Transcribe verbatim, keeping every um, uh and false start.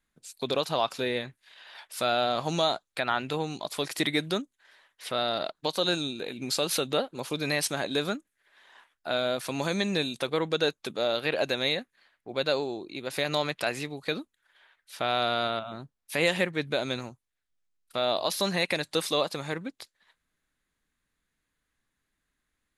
في قدراتها العقلية يعني. فهم كان عندهم أطفال كتير جدا. فبطل ال- المسلسل ده المفروض إن هي اسمها إليفن. آه، فالمهم إن التجارب بدأت تبقى غير آدمية، وبدأوا يبقى فيها نوع من التعذيب وكده. ف... فهي هربت بقى منهم. فأصلا هي كانت طفلة وقت ما هربت.